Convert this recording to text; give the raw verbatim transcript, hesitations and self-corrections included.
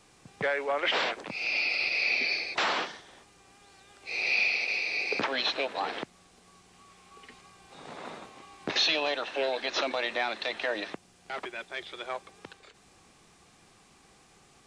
Okay, we understand. Three still blind. See you later, four. We'll get somebody down to take care of you. Copy that. Thanks for the help.